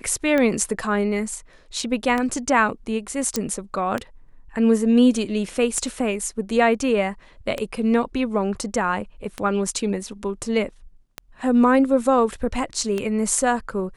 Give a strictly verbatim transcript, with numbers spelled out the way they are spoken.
experienced the kindness, she began to doubt the existence of God, and was immediately face to face with the idea that it could not be wrong to die if one was too miserable to live. Her mind revolved perpetually in this circle